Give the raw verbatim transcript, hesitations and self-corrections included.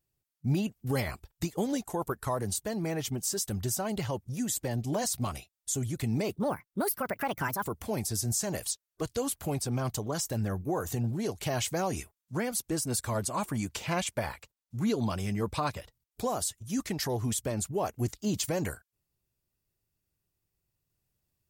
Meet Ramp, the only corporate card and spend management system designed to help you spend less money so you can make more. Most corporate credit cards offer points as incentives, but those points amount to less than their worth in real cash value. Ramp's business cards offer you cash back, real money in your pocket. Plus, you control who spends what with each vendor.